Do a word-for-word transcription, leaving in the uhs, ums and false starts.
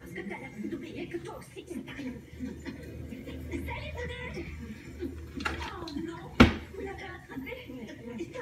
Parce que t'as l'air d'oublier que toi aussi, c'est pas rien. Salut, Boudet! Oh non! Vous l'avez attrapé?